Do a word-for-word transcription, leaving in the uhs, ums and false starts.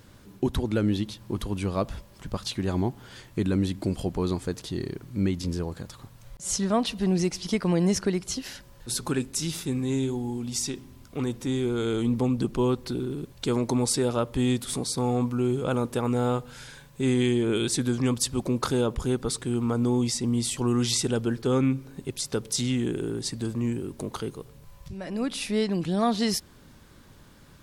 autour de la musique, autour du rap plus particulièrement, et de la musique qu'on propose en fait, qui est Made in zéro quatre, quoi. Sylvain, tu peux nous expliquer comment est né ce collectif ? Ce collectif est né au lycée. On était euh, une bande de potes euh, qui avons commencé à rapper tous ensemble à l'internat, et euh, c'est devenu un petit peu concret après parce que Mano il s'est mis sur le logiciel Ableton, et petit à petit euh, c'est devenu euh, concret, quoi. Mano, tu es donc l'ingé